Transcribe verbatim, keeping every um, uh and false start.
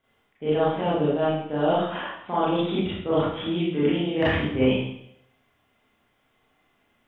Les lanceurs de vingt heures sont l'équipe sportive de l'université.